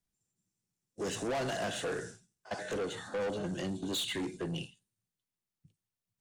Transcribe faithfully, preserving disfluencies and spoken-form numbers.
With one effort, I could have hurled him into the street beneath.